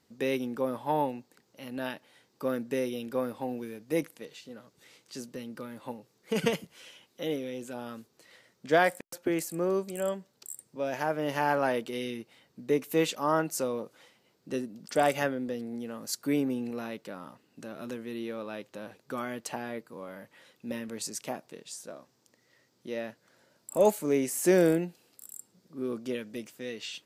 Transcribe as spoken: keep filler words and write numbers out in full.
big and going home, and not going big and going home with a big fish, you know, just been going home. Anyways, um, drag feels pretty smooth, you know, but haven't had like a big fish on, so the drag haven't been, you know, screaming like uh, the other video, like the Gar Attack or Man versus Catfish. So, yeah, hopefully soon we will get a big fish.